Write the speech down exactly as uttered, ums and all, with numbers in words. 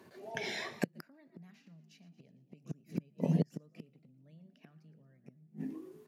The current national champion Big Leaf Maple is located in Lane County, Oregon.